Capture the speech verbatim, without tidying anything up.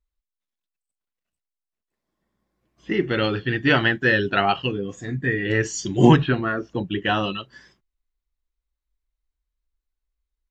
Sí, pero definitivamente el trabajo de docente es mucho más complicado, ¿no?